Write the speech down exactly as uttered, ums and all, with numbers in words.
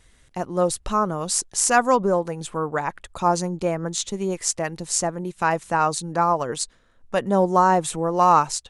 At Los Panos, several buildings were wrecked, causing damage to the extent of seventy-five thousand dollars, but no lives were lost.